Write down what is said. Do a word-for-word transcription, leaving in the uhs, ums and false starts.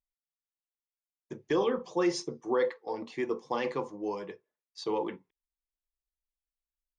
The builder placed the brick onto the plank of wood so it would